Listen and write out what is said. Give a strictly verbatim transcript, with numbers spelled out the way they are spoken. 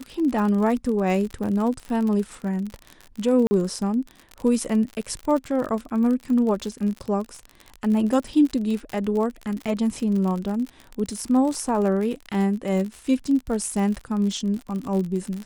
took him down right away to an old family friend, Joe Wilson, who is an exporter of American watches and clocks, and I got him to give Edward an agency in London with a small salary and a fifteen percent commission on all business.